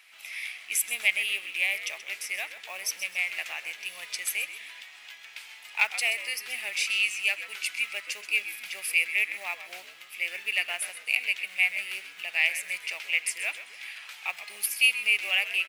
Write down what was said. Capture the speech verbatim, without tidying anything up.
इसमें मैंने ये लिया है चॉकलेट सिरप और इसमें मैं लगा देती हूँ अच्छे से। आप चाहे तो इसमें हर्शीज़ या कुछ भी बच्चों के जो फेवरेट हो आप वो फ्लेवर भी लगा सकते हैं, लेकिन मैंने ये लगाया इसमें चॉकलेट सिरप। अब दूसरी मेरे द्वारा केक